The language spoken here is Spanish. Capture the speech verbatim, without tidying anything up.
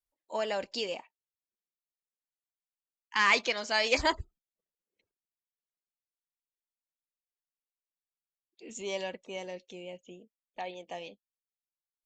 o la orquídea. Ay, que no sabía. Sí, la orquídea, la orquídea, sí. Está bien, está bien.